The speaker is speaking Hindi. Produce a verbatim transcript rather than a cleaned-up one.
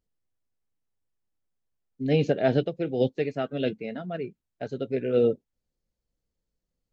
नहीं सर, ऐसे तो फिर बहुत से के साथ में लगती है ना हमारी। ऐसे तो फिर